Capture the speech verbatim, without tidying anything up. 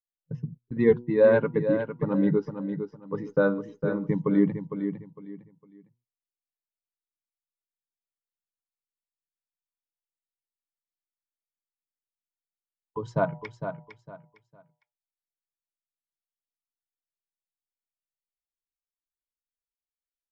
Es divertida de repetir con amigos, con amigos, o si estás, o si estás en tiempo libre, tiempo libre, tiempo libre, tiempo libre. Gozar, gozar, gozar, gozar.